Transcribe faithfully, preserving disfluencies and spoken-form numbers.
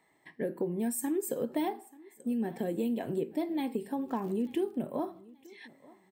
rồi cùng nhau sắm sửa Tết. Nhưng mà thời gian dọn dẹp Tết nay thì không còn như trước nữa.